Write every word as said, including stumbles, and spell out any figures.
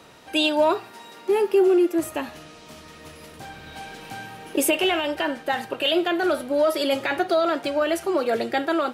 Digo, vean qué bonito está. Y sé que le va a encantar, porque le encantan los búhos y le encanta todo lo antiguo. Él es como yo, le encantan lo,